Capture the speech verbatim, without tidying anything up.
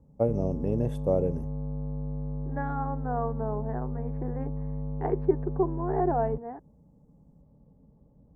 Ai, não, nem na história, né? Não, não, não. Realmente ele é tido como um herói, né?